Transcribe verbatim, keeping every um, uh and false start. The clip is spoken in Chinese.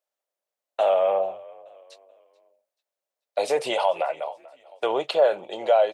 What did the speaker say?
呃，哎，这题好难哦。The Weeknd 应该